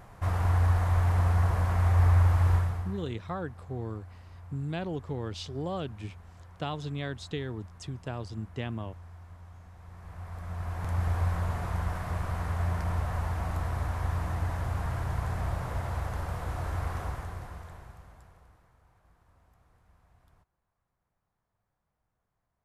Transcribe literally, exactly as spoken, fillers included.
Really hardcore, metalcore, sludge, thousand yard stare with two thousand demo.